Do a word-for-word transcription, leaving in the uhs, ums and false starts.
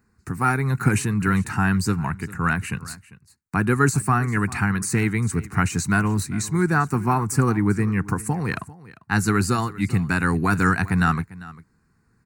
providing a cushion during times of market corrections. By diversifying your retirement savings with precious metals, you smooth out the volatility within your portfolio. As a result, you can better weather economic